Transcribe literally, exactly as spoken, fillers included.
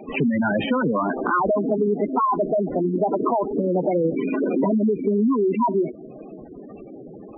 She may not assure you I... I don't believe that Father Benson has ever caught me in a very premonition mood, have you?